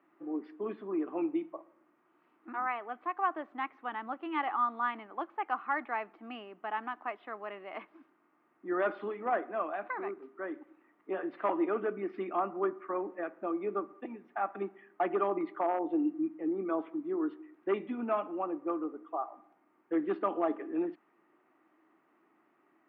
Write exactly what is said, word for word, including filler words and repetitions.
exclusively at Home Depot. All right, let's talk about this next one. I'm looking at it online, and it looks like a hard drive to me, but I'm not quite sure what it is. You're absolutely right. No, absolutely. Perfect. Great. Yeah, it's called the O W C Envoy Pro F. No, you know, the thing that's happening, I get all these calls and, and emails from viewers. They do not want to go to the cloud. They just don't like it. And it's